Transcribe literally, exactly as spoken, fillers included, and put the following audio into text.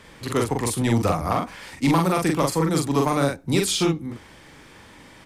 tylko jest po prostu nieudana. I mamy na tej platformie zbudowane nie trzy...